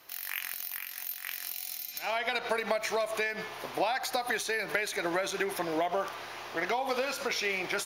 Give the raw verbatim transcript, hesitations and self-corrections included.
Now I got it pretty much roughed in. The black stuff you're seeing is basically the residue from the rubber. We're gonna go over this machine just